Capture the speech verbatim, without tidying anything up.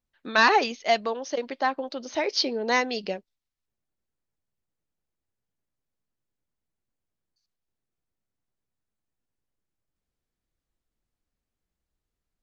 Mas é bom sempre estar com tudo certinho, né, amiga?